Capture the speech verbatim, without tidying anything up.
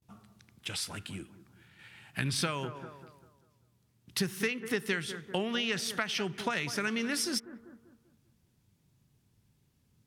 just like you. And so to think that there's only a special place, and I mean, this is